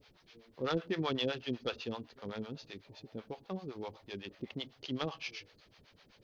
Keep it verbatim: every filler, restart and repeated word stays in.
On a un témoignage d'une patiente quand même, hein, c'est c'est important de voir qu'il y a des techniques qui marchent.